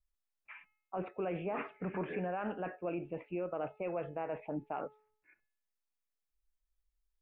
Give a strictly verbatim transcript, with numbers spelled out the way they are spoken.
Els col·legiats proporcionaran l'actualització de les seues dades censals.